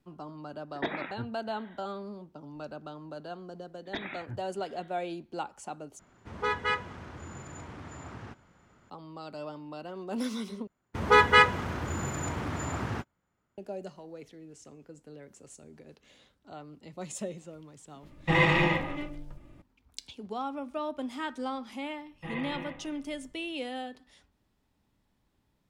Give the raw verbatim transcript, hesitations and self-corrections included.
Bum ba da bum ba bum ba dum bum bum ba da bum ba dum ba da ba dum bum. That was like a very Black Sabbath. Bum ba da bum ba dum ba dum. I go the whole way through the song because the lyrics are so good. Um, if I say so myself. He wore a robe and had long hair. He never trimmed his beard.